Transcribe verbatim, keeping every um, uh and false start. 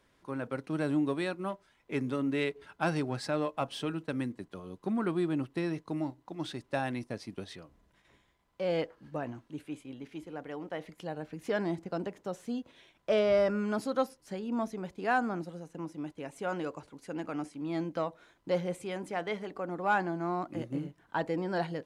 con la apertura de un gobierno en donde ha desguazado absolutamente todo. ¿Cómo lo viven ustedes? ¿Cómo, cómo se está en esta situación? Eh, bueno, difícil, difícil la pregunta, difícil la reflexión en este contexto, sí. Eh, nosotros seguimos investigando, nosotros hacemos investigación, digo, construcción de conocimiento desde ciencia, desde el conurbano, ¿no? Uh-huh. eh, eh, atendiendo las,